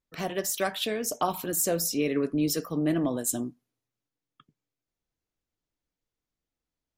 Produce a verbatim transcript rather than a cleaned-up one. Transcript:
repetitive structures often associated with musical minimalism.